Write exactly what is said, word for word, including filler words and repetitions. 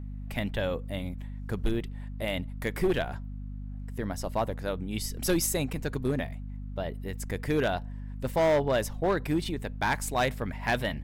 Kento and Kabut and Kakuta. I threw myself out there because I'm, used, I'm so used to saying Kento Kabune, but it's Kakuta. The fall was Horiguchi with a backslide from heaven.